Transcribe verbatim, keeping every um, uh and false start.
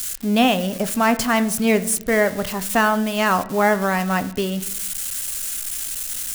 Nay, if my time is near, the Spirit would have found me out wherever I might be.